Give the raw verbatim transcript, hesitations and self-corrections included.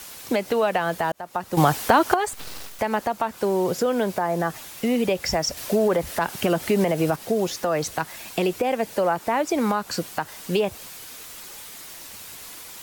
Me tuodaan tämä tapahtuma takas. Tämä tapahtuu sunnuntaina yhdeksäs kuudetta kello kymmenen kuusitoista. Eli tervetuloa täysin maksutta viet